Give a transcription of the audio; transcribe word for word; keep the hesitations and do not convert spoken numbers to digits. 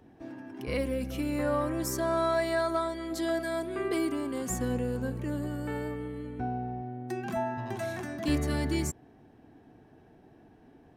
Gerekiyorsa yalancının birine sarılırım. Git hadi.